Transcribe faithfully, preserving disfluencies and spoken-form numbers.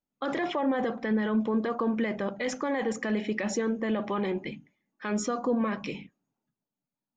Otra forma de obtener un punto completo es con la descalificación del oponente, "hansoku-make".